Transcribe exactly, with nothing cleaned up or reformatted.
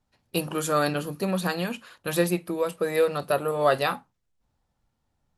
Incluso en los últimos años, no sé si tú has podido notarlo allá.